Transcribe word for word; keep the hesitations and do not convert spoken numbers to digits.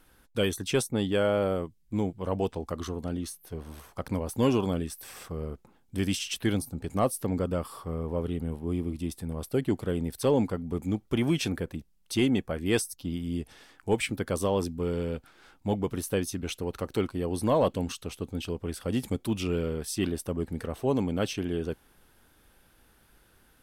Да, если честно, я, ну, работал как журналист, как новостной журналист в две тысячи четырнадцатом-две тысячи пятнадцатом годах во время боевых действий на востоке Украины. И в целом, как бы, ну, привычен к этой теме, повестке. И, в общем-то, казалось бы, мог бы представить себе, что вот как только я узнал о том, что что-то начало происходить, мы тут же сели с тобой к микрофонам и начали записывать.